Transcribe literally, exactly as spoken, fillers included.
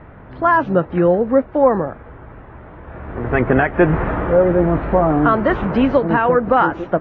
Plasma fuel reformer. Everything connected? Everything was fine. On this diesel-powered bus, the